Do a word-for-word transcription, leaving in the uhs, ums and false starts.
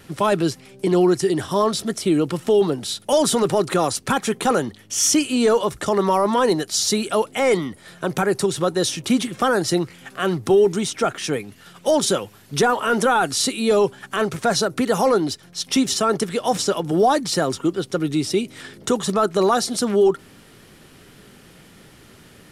fibres in order to enhance material performance. Also on the podcast, Patrick Cullen, C E O of Connemara Mining, that's C O N. And Patrick talks about their strategic financing and board restructuring. Also, João Andrade, C E O, and Professor Peter Hollands, Chief Scientific Officer of Wide Cells Group, that's W D C, talks about the licence award